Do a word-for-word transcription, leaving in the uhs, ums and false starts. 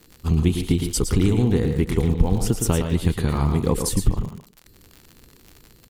waren wichtig zur Klärung der Entwicklung bronzezeitlicher Keramik auf Zypern.